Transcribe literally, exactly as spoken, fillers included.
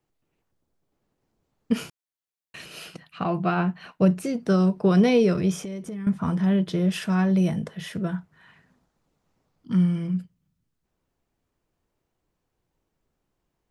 好吧，我记得国内有一些健身房，它是直接刷脸的，是吧？嗯，